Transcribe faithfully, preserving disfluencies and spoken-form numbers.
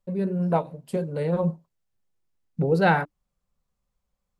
Viên đọc chuyện đấy không? Bố già.